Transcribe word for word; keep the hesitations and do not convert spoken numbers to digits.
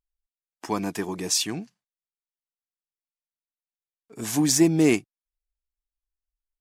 Point d'interrogation. Vous aimez.